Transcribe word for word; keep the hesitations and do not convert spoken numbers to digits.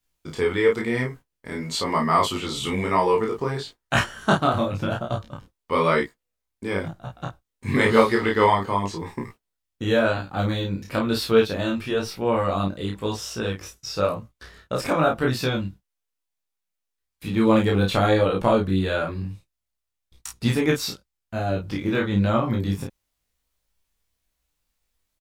sensitivity of the game, and so my mouse was just zooming all over the place. Oh no! But like, yeah, maybe I'll give it a go on console. Yeah, I mean, coming to Switch and P S four on April sixth, so that's coming out pretty soon. If you do want to give it a try out, it'll probably be. Um, do you think it's? Uh, do either of you know? I mean, do you think?